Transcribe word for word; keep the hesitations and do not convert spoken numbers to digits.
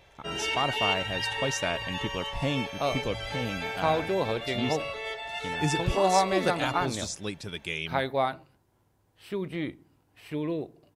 Um, Spotify has twice that, and people are paying. Uh, people are paying. Uh, to use it, you know? Is it possible that Apple's just late to the game? 开关、数据输入